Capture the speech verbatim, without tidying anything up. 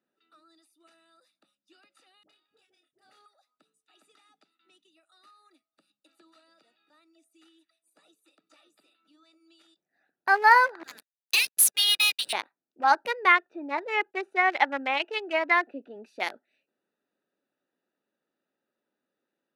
All in a swirl, your turn, give it go. Spice it up, make it your own. It's a world of fun, you see. Slice it, dice it, you and me. Aloha, it's me, Nadia. Welcome back to another episode of American Girl Doll Cooking Show.